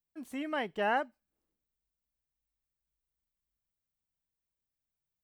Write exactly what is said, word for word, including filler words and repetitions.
See my cap?